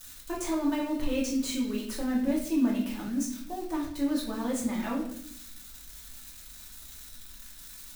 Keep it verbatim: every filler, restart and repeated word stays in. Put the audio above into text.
I tell them I will pay it in two weeks when my birthday money comes. Won't that do as well as now?